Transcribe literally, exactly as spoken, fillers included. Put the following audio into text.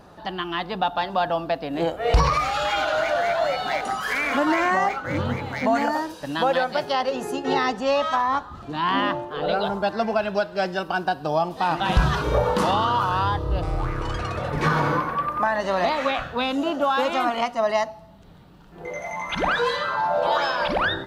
Tenang aja, bapaknya bawa dompet ini. Benar. Hmm. Benar. Tenang bawa dompet kayak ada isinya aja, Pak. Nah, ini dompet lo bukannya buat ganjel pantat doang, Pak. Oh, ada. Mana coba lihat? Eh, Wendy doain. Ya, coba lihat, coba lihat.